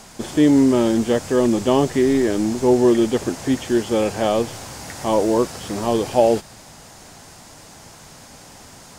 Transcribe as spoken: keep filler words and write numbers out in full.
The steam uh, injector on the donkey and go over the different features that it has, how it works and how it hauls.